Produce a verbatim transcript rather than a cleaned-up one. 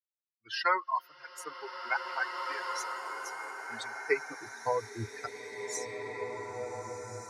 The show often had simple black-like theatre styles, using paper or cardboard cut.